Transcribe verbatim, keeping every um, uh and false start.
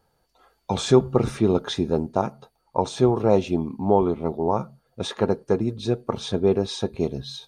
El seu perfil accidentat, el seu règim molt irregular, es caracteritza per severes sequeres.